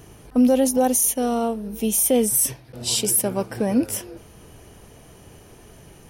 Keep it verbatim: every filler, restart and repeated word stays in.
Îmi doresc doar să visez și să vă cânt.